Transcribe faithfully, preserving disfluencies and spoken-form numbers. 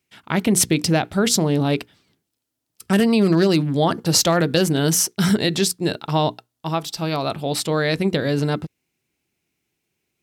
I can speak to that personally. Like, I didn't even really want to start a business. It just, I'll, I'll have to tell you all that whole story. I think there is an episode